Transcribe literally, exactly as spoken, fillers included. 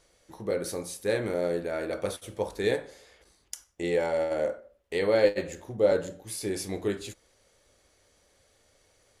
Du coup, bah, le sound system, euh, il a, il a pas supporté. Et, euh, et ouais, et du coup, bah, du coup, c'est c'est mon collectif